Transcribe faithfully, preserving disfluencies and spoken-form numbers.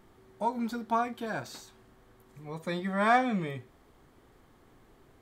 Welcome to the podcast. Well, thank you for having me.